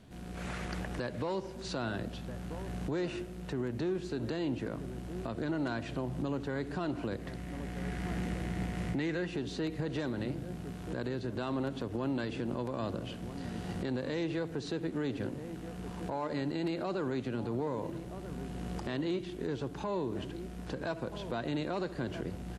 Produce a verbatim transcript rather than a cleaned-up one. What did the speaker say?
that both sides wish to reduce the danger of international military conflict. Neither should seek hegemony, that is, the dominance of one nation over others, in the Asia-Pacific region or in any other region of the world, and each is opposed to efforts by any other country